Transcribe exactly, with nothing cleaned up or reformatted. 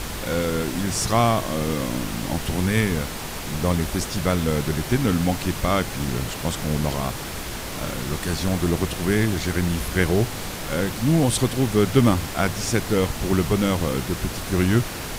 Euh, il sera euh, en tournée dans les festivals de l'été, ne le manquez pas. Et puis euh, je pense qu'on aura euh, l'occasion de le retrouver, Jérémy Frérot. Euh, nous, on se retrouve demain à dix-sept heures pour le bonheur de Petit Curieux.